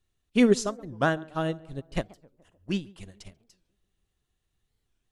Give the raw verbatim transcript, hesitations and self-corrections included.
Here is something mankind can attempt, that we can attempt.